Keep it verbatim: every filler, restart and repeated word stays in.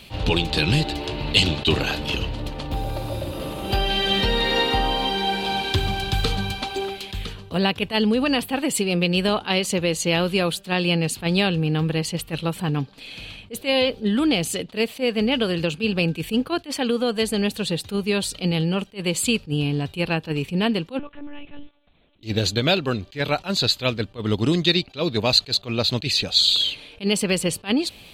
Por internet, en tu radio. Hola, ¿qué tal? Muy buenas tardes y bienvenido a S B S Audio Australia en español. Mi nombre es Esther Lozano. Este lunes trece de enero del dos mil veinticinco te saludo desde nuestros estudios en el norte de Sydney, en la tierra tradicional del pueblo Camaragal. Y desde Melbourne, tierra ancestral del pueblo Gurungeri, Claudio Vázquez con las noticias. En S B S Spanish